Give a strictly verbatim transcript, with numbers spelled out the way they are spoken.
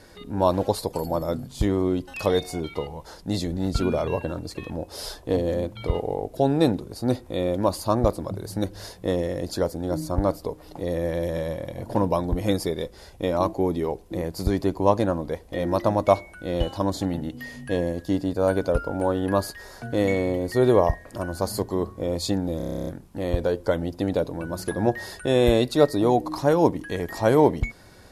まあ残すところまだじゅういっかげつとにじゅうににちぐらいあるわけなんですけども、えー、っと今年度ですね、えー、まあさんがつまでですね、えー、いちがつにがつさんがつと、えー、この番組編成で、えー、アークオーディオ、えー、続いていくわけなので、えー、またまた、えー、楽しみに、えー、聞いていただけたらと思います。えー、それではあの早速、えー、新年、えー、だいいっかいめ行ってみたいと思いますけども、えー、いちがつようか火曜日、えー、火曜日